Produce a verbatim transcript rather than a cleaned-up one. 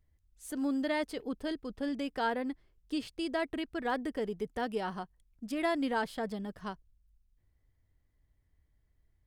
समुंदरै च उथल पुथल दे कारण किश्ती दा ट्रिप रद्द करी दित्ता गेआ हा, जेह्ड़ा निराशाजनक हा।